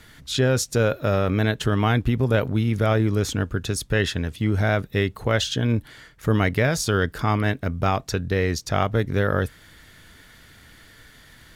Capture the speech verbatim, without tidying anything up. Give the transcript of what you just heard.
Just a, a minute to remind people that we value listener participation. If you have a question for my guests or a comment about today's topic, there are